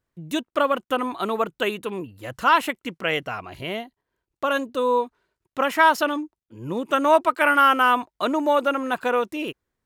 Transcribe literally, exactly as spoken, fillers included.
विद्युत्प्रवर्तनं अनुवर्तयितुं यथाशक्ति प्रयतामहे, परन्तु प्रशासनं नूतनोपकरणानाम् अनुमोदनं न करोति।